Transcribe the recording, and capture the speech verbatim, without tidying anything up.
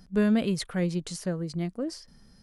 Burma is crazy to sell his necklace.